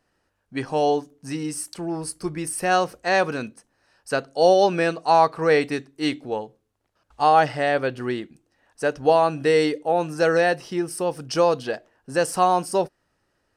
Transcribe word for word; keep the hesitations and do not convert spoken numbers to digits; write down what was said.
We hold these truths to be self-evident, that all men are created equal. I have a dream that one day on the red hills of Georgia, the sons of